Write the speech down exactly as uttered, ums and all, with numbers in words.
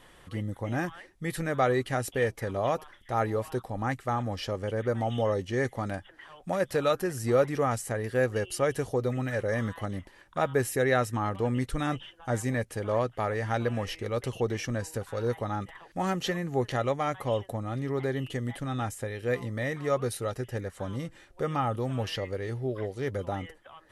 میکنه میتونه برای کسب اطلاعات، دریافت کمک و مشاوره به ما مراجعه کنه. ما اطلاعات زیادی رو از طریق وبسایت خودمون ارائه میکنیم و بسیاری از مردم میتونن از این اطلاعات برای حل مشکلات خودشون استفاده کنند. ما همچنین وکلا و کارکنانی رو داریم که میتونن از طریق ایمیل یا به صورت تلفنی به مردم مشاوره حقوقی بدن.